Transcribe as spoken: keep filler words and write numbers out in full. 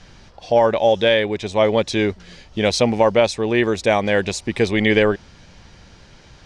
hard all day, which is why we went to, you know, some of our best relievers down there, just because we knew they were